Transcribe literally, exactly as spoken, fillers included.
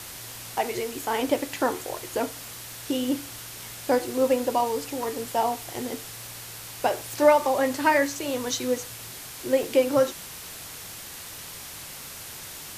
I'm using the scientific term for it. So he starts moving the bubbles towards himself, and then, but throughout the entire scene when she was getting close,